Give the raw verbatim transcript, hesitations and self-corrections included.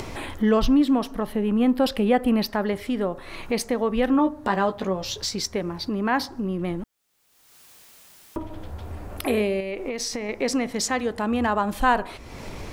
los mismos procedimientos que ya tiene establecido este Gobierno para otros sistemas, ni más ni menos. Eh, es, es necesario también avanzar